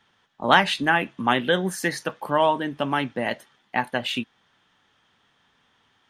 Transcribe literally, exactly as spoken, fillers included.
Last night my little sister crawled into my bed after she